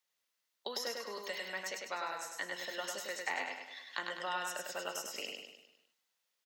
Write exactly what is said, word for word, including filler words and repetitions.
also called the Hermetic vase and the philosopher's egg and the vase of philosophy.